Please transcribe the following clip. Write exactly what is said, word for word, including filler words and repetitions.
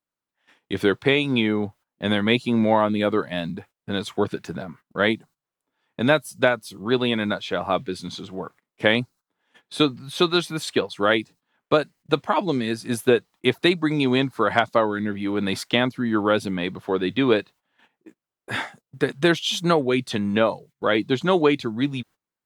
If they're paying you and they're making more on the other end, then it's worth it to them, right? And that's that's really in a nutshell how businesses work, okay? So so there's the skills, right? But the problem is, is that if they bring you in for a half hour interview and they scan through your resume before they do it, th- there's just no way to know, right? There's no way to really